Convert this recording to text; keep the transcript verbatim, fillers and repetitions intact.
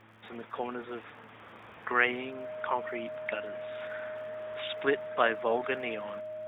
in the corners of greying concrete gutters, split by vulgar neon.